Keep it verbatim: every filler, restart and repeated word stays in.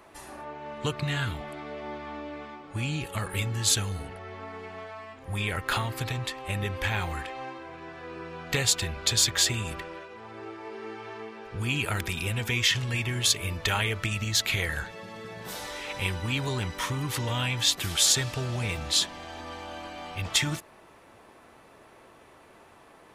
Look now. We are in the zone. We are confident and empowered, destined to succeed. We are the innovation leaders in diabetes care, and we will improve lives through simple wins. In two